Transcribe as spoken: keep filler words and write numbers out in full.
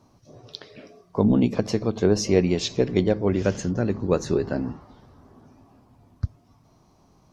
Komunikatzeko trebeziari esker gehiago ligatzen da leku batzuetan.